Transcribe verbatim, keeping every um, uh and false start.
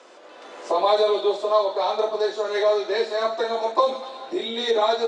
సమాజంలో చూస్తున్నాం. ఒక ఆంధ్రప్రదేశ్ అనే కాదు, దేశవ్యాప్తంగా మొత్తం ఢిల్లీ రాజ